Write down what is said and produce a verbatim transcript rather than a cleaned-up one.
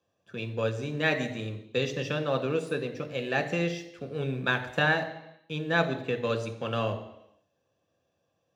تو این بازی ندیدیم، بهش نشان نادرست دادیم، چون علتش تو اون مقطع این نبود که بازیکن‌ها